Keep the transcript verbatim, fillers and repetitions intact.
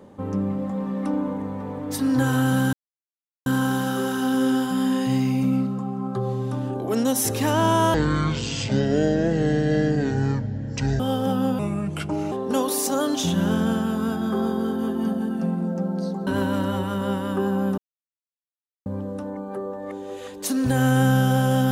Tonight, when the sky is so dark, no sunshine. Tonight.